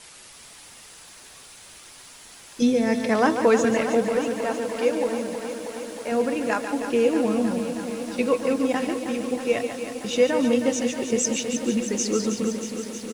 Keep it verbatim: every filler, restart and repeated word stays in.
E é aquela coisa, né? Obrigar porque eu amo. É obrigar porque eu amo. Digo, eu me arrepio, porque geralmente essas, esses tipos de pessoas, o grupo